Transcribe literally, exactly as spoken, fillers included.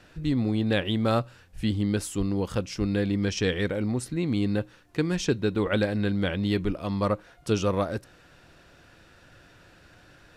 ناعمة فيه مس وخدش لمشاعر المسلمين، كما شددوا على أن المعني بالأمر تجرأت